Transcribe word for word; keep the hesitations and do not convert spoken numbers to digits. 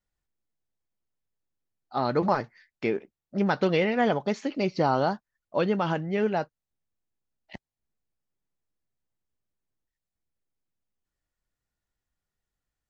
Ờ đúng rồi, kiểu nhưng mà tôi nghĩ đây là một cái signature á. Ủa nhưng mà hình như là